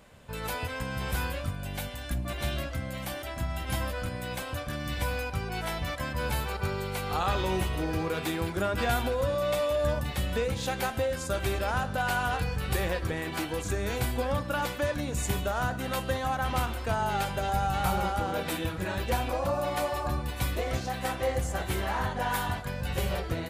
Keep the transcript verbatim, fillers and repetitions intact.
A loucura de um grande amor deixa a cabeça virada. De repente você encontra a felicidade, não tem hora marcada. A loucura de um grande amor deixa a cabeça virada. De repente